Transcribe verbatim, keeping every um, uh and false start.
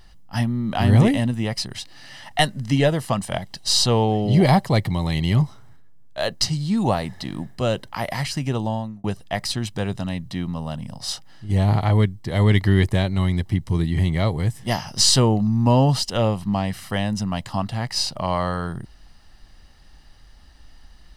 I'm I'm really? the end of the Xers. And the other fun fact, so... You act like a millennial. Uh, to you I do, but I actually get along with Xers better than I do millennials. Yeah, I would I would agree with that, knowing the people that you hang out with. Yeah, so most of my friends and my contacts are...